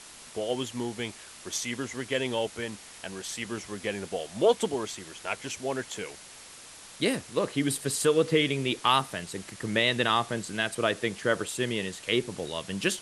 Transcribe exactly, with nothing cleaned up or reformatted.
Ball was moving, receivers were getting open, and receivers were getting the ball. Multiple receivers, not just one or two. Yeah, look, he was facilitating the offense and could command an offense, and that's what I think Trevor Siemian is capable of. And just